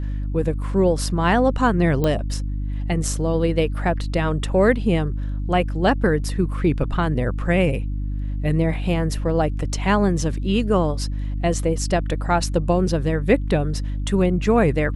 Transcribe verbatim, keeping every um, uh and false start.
with a cruel smile upon their lips, and slowly they crept down toward him like leopards who creep upon their prey. And their hands were like the talons of eagles as they stepped across the bones of their victims to enjoy their